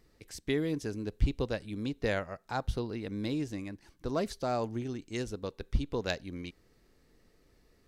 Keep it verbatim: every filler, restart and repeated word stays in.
experiences and the people that you meet there are absolutely amazing. And the lifestyle really is about the people that you meet.